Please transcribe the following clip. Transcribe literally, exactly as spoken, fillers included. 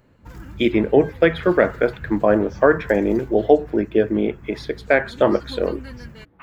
Eating oat flakes for breakfast combined with hard training will hopefully give me a six-pack stomach soon.